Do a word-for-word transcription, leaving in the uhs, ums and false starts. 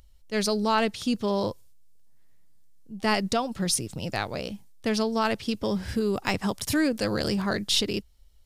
There's a lot of people that don't perceive me that way. There's a lot of people who I've helped through the really hard, shitty